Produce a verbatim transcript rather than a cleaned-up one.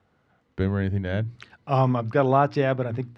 Ben, anything to add? Um, I've got a lot to add, but I think